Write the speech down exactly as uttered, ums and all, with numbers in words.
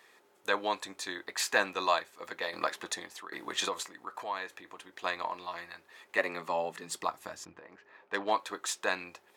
they're wanting to extend the life of a game like Splatoon three, which is obviously requires people to be playing it online and getting involved in Splatfest and things. They want to extend